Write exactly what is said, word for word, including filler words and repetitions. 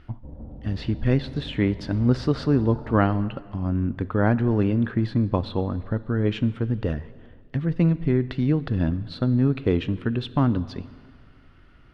as he paced the streets and listlessly looked round on the gradually increasing bustle and preparation for the day, everything appeared to yield to him some new occasion for despondency.